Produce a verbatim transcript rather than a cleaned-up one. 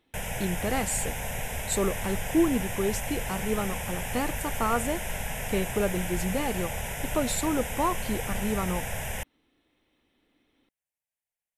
interesse. Solo alcuni di questi arrivano alla terza fase, che è quella del desiderio, e poi solo pochi arrivano